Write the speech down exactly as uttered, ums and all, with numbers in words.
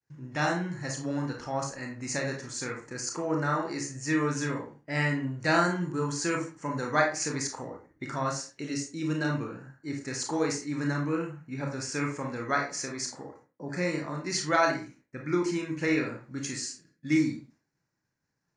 Dan has won the toss and decided to serve. The score now is zero zero. And Dan will serve from the right service court because it is even number. If the score is even number, you have to serve from the right service court. Okay, on this rally, the blue team player, which is Lee,